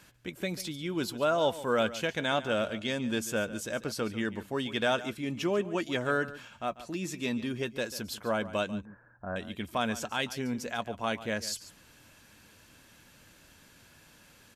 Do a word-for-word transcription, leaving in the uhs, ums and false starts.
Big thanks to you as well for uh, checking out, uh, again, this uh, this episode here before you get out. If you enjoyed what you heard, uh, please, again, do hit that subscribe button. Uh, you can find us on iTunes, Apple Podcasts,